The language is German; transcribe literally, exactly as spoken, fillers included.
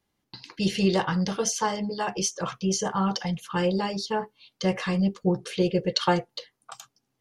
Wie viele andere Salmler ist auch diese Art ein Freileicher, der keine Brutpflege betreibt.